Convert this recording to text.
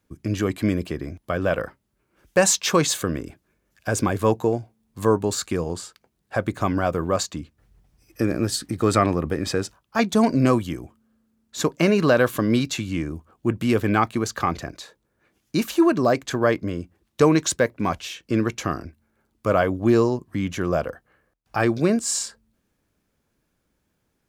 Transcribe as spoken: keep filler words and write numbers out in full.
enjoy communicating by letter. Best choice for me, as my vocal, verbal skills have become rather rusty. And then it goes on a little bit and says, I don't know you, so any letter from me to you would be of innocuous content. If you would like to write me, don't expect much in return, but I will read your letter. I wince